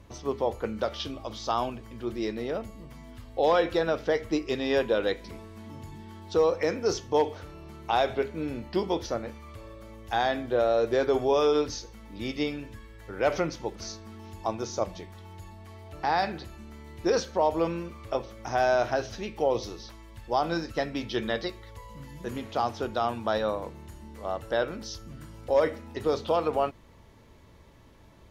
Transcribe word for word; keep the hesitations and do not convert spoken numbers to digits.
for conduction of sound into the inner ear, mm-hmm. or it can affect the inner ear directly. Mm-hmm. So in this book, I've written two books on it, and uh, they're the world's leading reference books on this subject. And this problem of, uh, has three causes. One is it can be genetic, mm-hmm. that means transferred down by your uh, parents, mm-hmm. or it, it was thought at one